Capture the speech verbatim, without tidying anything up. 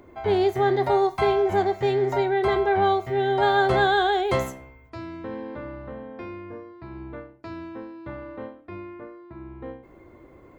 These wonderful things are the things we remember all through our lives.